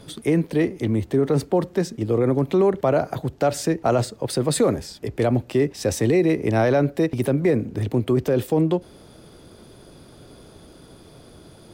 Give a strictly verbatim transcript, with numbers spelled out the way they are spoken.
entre el Ministerio de Transportes y el órgano contralor para ajustarse a las observaciones. Esperamos que se acelere en adelante y que también, desde el punto de vista del fondo,